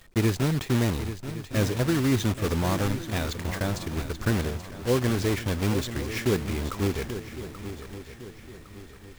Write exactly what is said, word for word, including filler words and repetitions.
It is none too many, as every reason for the modern, as contrasted with the primitive, organization of industry should be included.